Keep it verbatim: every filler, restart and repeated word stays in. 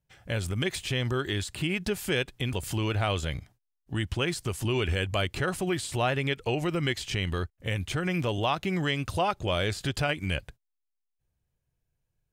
as the mix chamber is keyed to fit in the fluid housing. Replace the fluid head by carefully sliding it over the mix chamber and turning the locking ring clockwise to tighten it.